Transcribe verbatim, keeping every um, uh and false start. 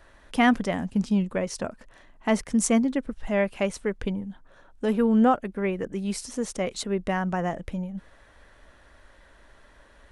Camperdown, continued Greystock, has consented to prepare a case for opinion, though he will not agree that the Eustace estate shall be bound by that opinion.